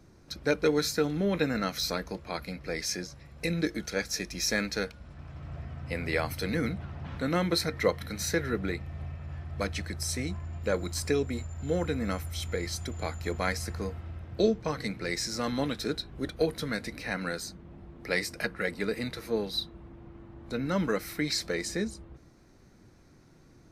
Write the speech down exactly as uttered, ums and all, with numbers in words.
that there were still more than enough cycle parking places in the Utrecht city centre. In the afternoon, the numbers had dropped considerably, but you could see there would still be more than enough space to park your bicycle. All parking places are monitored with automatic cameras, placed at regular intervals. The number of free spaces